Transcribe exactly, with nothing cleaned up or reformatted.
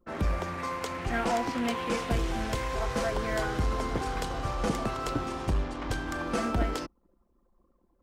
Now also make sure you place some block right here on